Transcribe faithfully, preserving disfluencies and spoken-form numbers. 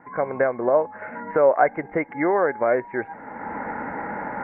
coming down below, so I can take your advice, your